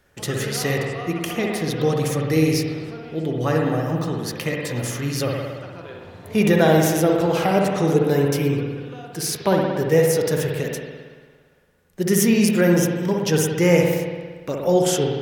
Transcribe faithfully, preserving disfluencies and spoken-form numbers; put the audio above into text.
He said they kept his body for days, all the while my uncle was kept in a freezer. He denies his uncle had covid nineteen, despite the death certificate. The disease brings not just death, but also